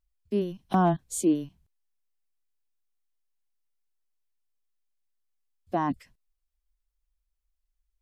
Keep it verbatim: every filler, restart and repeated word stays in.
B A C. Back.